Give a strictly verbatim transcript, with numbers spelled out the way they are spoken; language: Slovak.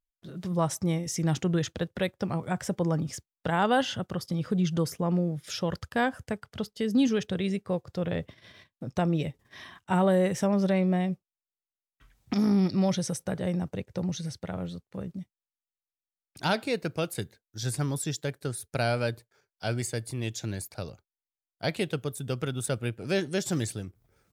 vlastne si naštuduješ pred projektom a ak sa podľa nich správaš a proste nechodíš do slamu v šortkách, tak proste znižuješ to riziko, ktoré tam je. Ale samozrejme môže sa stať aj napriek tomu, že sa správaš zodpovedne. A aký je to pocit, že sa musíš takto správať, aby sa ti niečo nestalo? Aký je to pocit dopredu sa pripraviť? Vieš, vieš, čo myslím?